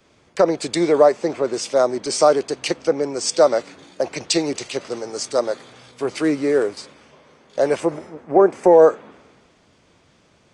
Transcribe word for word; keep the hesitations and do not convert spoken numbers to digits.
coming to do the right thing for this family, decided to kick them in the stomach and continue to kick them in the stomach for three years. And if it weren't for